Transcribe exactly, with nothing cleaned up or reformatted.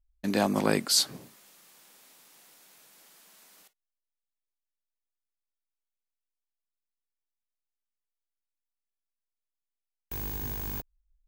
and down the legs.